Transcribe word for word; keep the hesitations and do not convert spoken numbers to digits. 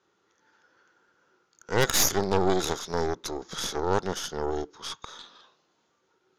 экстренный вызов на ютуб сегодняшний выпуск